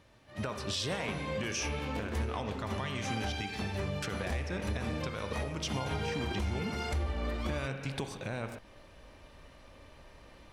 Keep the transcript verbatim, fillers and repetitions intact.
Dat zij dus uh, een andere campagnejournalistiek verwijten. En terwijl de ombudsman, Sjoerd de Jong, uh, die toch... Uh,